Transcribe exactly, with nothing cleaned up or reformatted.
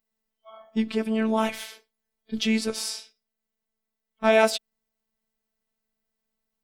You've given your life to Jesus. I ask you